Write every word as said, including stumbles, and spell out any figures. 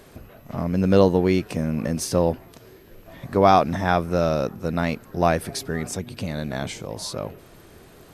um, in the middle of the week and, and still go out and have the, the nightlife experience like you can in Nashville. So